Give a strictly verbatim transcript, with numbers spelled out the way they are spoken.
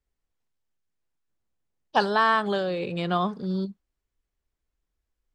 ชั้นล่างเลยอย่างเงี้ยเนาะอืม